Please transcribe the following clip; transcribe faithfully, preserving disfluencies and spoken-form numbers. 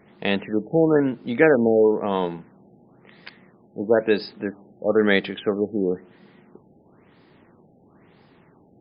And to the Pullman, you got to know, um, we've got this, this other matrix over here.